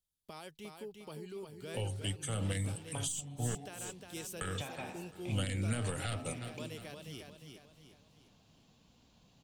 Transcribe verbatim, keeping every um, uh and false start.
becoming a sport may never happen.